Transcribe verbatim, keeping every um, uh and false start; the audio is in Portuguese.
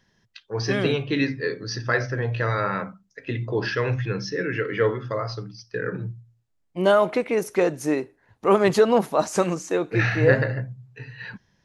Você tem Hum. aqueles, eh, você faz também aquela, aquele colchão financeiro? Já, já ouviu falar sobre esse termo? Não, o que que isso quer dizer? Provavelmente eu não faço, eu não sei o que que é.